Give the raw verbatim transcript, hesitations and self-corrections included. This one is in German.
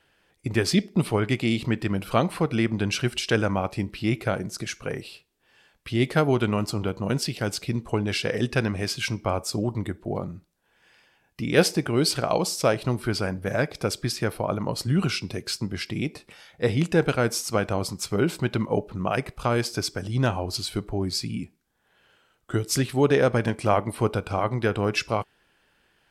In der siebten Folge gehe ich mit dem in Frankfurt lebenden Schriftsteller Martin Pieka ins Gespräch. Pieka wurde neunzehnhundertneunzig als Kind polnischer Eltern im hessischen Bad Soden geboren. Die erste größere Auszeichnung für sein Werk, das bisher vor allem aus lyrischen Texten besteht, erhielt er bereits zweitausendzwölf mit dem Open-Mic-Preis des Berliner Hauses für Poesie. Kürzlich wurde er bei den Klagenfurter Tagen der Deutschsprache